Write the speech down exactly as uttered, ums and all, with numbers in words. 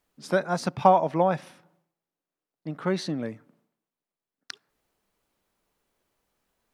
So that, that's a part of life, increasingly.